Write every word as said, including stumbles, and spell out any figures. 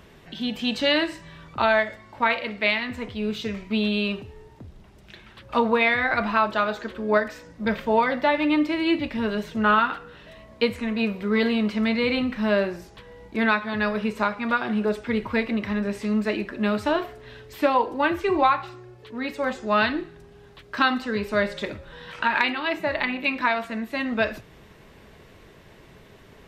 he teaches are quite advanced. Like you should be aware of how JavaScript works before diving into these, because if not, it's going to be really intimidating because you're not going to know what he's talking about, and he goes pretty quick and he kind of assumes that you know stuff. So once you watch resource one, come to resource two. I, I know I said anything Kyle Simpson, but